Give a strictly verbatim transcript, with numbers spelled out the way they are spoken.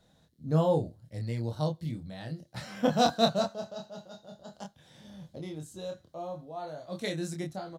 No, and they will help you, man. I need a sip of water. Okay, this is a good time.